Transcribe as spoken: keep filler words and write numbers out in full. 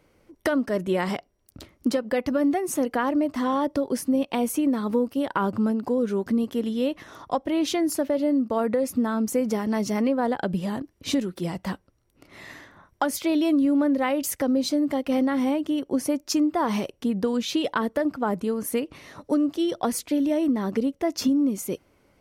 कम कर दिया है। जब गठबंधन सरकार में था तो उसने ऐसी नावों के आगमन को रोकने के लिए ऑपरेशन सॉवरेन बॉर्डर्स नाम से जाना जाने वाला अभियान शुरू किया था। ऑस्ट्रेलियन ह्यूमन राइट्स कमीशन का कहना है कि उसे चिंता है कि दोषी आतंकवादियों से उनकी ऑस्ट्रेलियाई नागरिकता छीनने से